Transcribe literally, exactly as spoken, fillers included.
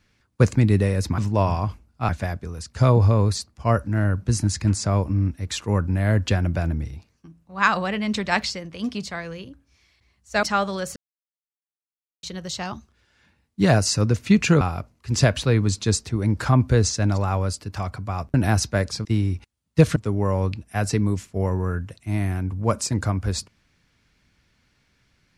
With me today is my law, my fabulous co-host, partner, business consultant extraordinaire, Jenna Ben-Ami. Wow, what an introduction. Thank you, Charlie. So tell the listeners of the show. Yeah, so the future uh, conceptually was just to encompass and allow us to talk about different aspects of the different the world as they move forward and what's encompassed